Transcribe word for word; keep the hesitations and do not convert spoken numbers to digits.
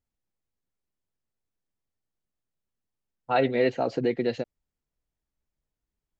भाई मेरे हिसाब से देखे जैसे